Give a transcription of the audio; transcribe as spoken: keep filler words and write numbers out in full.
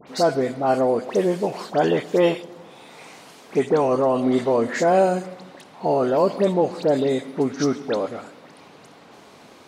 و مراتب مختلف که دارا می باشد حالات مختلف وجود دارد.